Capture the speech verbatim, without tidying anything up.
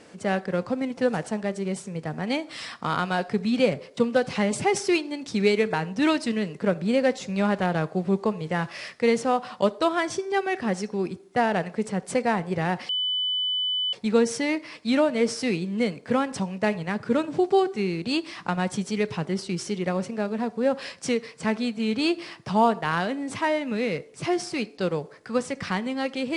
자, 그런 커뮤니티도 마찬가지겠습니다만은 어, 아마 그 미래 좀 더 잘 살 수 있는 기회를 만들어주는 그런 미래가 중요하다라고 볼 겁니다. 그래서 어떠한 신념을 가지고 있다라는 그 자체가 아니라 이것을 이뤄낼 수 있는 그런 정당이나 그런 후보들이 아마 지지를 받을 수 있으리라고 생각을 하고요. 즉 자기들이 더 나은 삶을 살 수 있도록 그것을 가능하게 해